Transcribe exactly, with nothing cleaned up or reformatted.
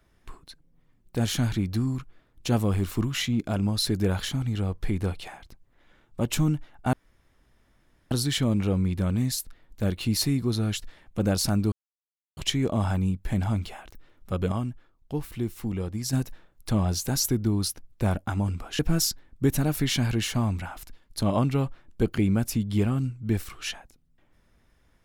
بود. در شهری دور جواهر فروشی الماس درخشانی را پیدا کرد و چون ارزش آن را می‌دانست در کیسه‌ای گذاشت و در صندوقچه آهنی پنهان کرد و به آن قفل فولادی زد تا از دست دزد در امان باشد. پس به طرف شهر شام رفت تا آن را به قیمتی گران بفروشد.